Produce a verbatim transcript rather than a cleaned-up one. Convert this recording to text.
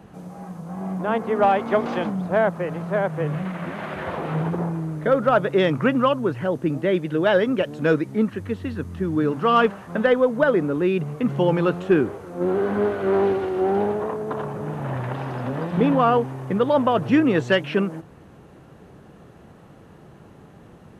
ninety right, junction, it's hairpin, it's hairpin. Co-driver Ian Grinrod was helping David Llewellyn get to know the intricacies of two-wheel drive, and they were well in the lead in Formula Two. Meanwhile, in the Lombard Junior section,